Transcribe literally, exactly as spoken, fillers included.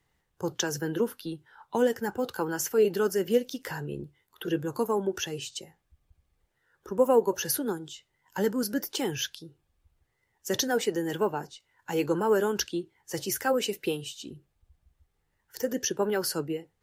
Podczas wędrówki Oleg napotkał na swojej drodze wielki kamień, który blokował mu przejście. Próbował go przesunąć, ale był zbyt ciężki. Zaczynał się denerwować, a jego małe rączki zaciskały się w pięści. Wtedy przypomniał sobie,